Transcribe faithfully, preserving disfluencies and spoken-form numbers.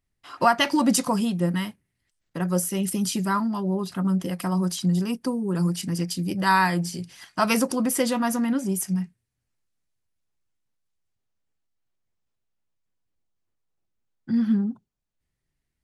Ou até clube de corrida, né? Para você incentivar um ao outro a manter aquela rotina de leitura, rotina de atividade. Talvez o clube seja mais ou menos isso, né? Uhum.